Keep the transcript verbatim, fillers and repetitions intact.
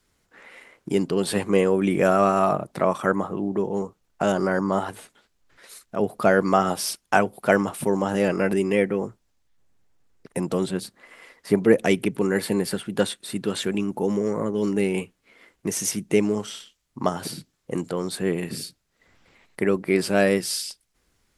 Y entonces me obligaba a trabajar más duro, a ganar más, a buscar más, a buscar más formas de ganar dinero. Entonces, siempre hay que ponerse en esa situa- situación incómoda donde necesitemos más. Entonces, creo que esa es